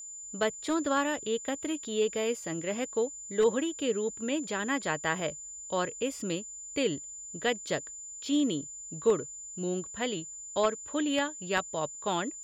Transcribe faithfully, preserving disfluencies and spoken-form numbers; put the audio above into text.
बच्चों द्वारा एकत्र किए गए संग्रह को लोहड़ी के रूप में जाना जाता है और इसमें तिल, गज्जक, चीनी, गुड़, मूंगफली और फुलिया या पॉपकॉर्न